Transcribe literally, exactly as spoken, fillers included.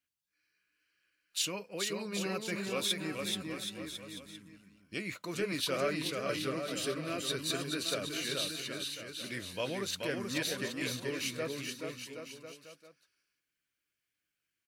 Co o iluminátech vlastně vlastně? Jejich kořeny sahají až do roku sedmnáct set sedmdesát šest, kdy v bavorském městě Ingolstadt